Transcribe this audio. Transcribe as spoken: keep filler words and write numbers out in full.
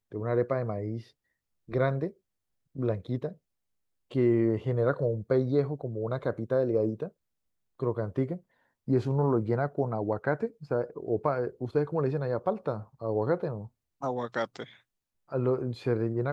de una arepa de maíz grande, blanquita, que genera como un pellejo, como una capita delgadita, crocantica, y eso uno lo llena con aguacate, o sea, o pa- ¿ustedes cómo le dicen allá? Palta, aguacate, ¿no? Aguacate. A lo- se rellena